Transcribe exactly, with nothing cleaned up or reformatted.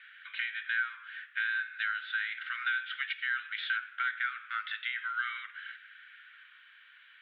located now, and there's a, from that switchgear, it'll be sent back out onto Diva Road.